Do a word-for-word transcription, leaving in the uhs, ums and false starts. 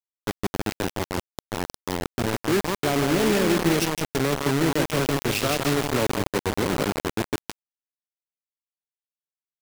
Planujemy również w tym roku nie zakończyć żadnych nowych